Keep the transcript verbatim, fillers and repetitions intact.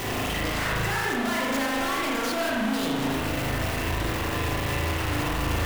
Как избавиться от памяти сорок дней?